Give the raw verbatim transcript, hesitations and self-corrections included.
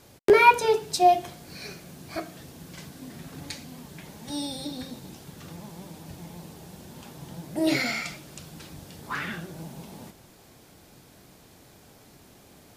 Magic trick. Wow.